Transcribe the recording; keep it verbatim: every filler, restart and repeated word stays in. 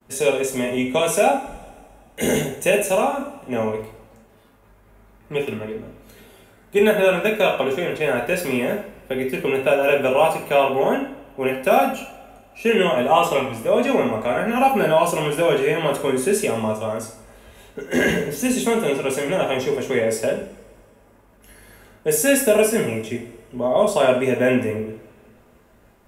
يصير اسمه إيكوسا تترا نويك مثل ما قلنا. قلنا احنا نتذكر قبل شوي مشينا على التسمية، فقلت لكم نحتاج على ذرات الكربون ونحتاج شنو العناصر المزدوجة وين ما كان. احنا عرفنا العناصر المزدوجة هي اما تكون سيس يا اما ترانس. السيس شلون ترسمناها؟ خلينا نشوفها شوية اسهل. السيس ترسم هيجي باعو صاير بيها بندنج